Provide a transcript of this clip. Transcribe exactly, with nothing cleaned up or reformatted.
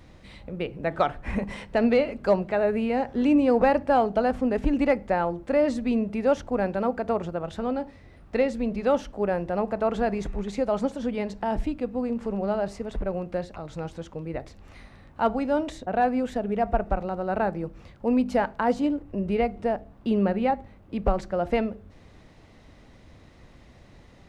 Bé, d'acord. També, com cada dia, línia oberta al telèfon de fil directe al tres dos dos quaranta-nou catorze de Barcelona, tres dos dos quaranta-nou catorze, a disposició dels nostres oients a fi que puguin formular les seves preguntes als nostres convidats. Avui, doncs, la ràdio servirà per parlar de la ràdio, un mitjà àgil, directe, immediat i pels que la fem